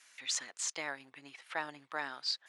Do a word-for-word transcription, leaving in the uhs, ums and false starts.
She sat staring beneath frowning brows,